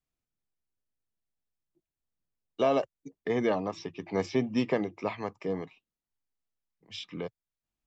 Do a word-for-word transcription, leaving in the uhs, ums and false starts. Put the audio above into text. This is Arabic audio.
لا لا، اهدي على نفسك، اتنسيت دي كانت لأحمد كامل، مش لا.